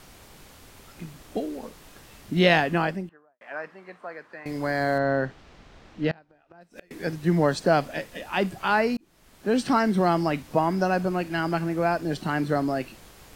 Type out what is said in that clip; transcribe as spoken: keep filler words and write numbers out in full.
Bored. Yeah, no, I think you're right. And I think it's like a thing where yeah, you have to do more stuff. I, I, I, there's times where I'm like bummed that I've been like, no, nah, I'm not going to go out. And there's times where I'm like,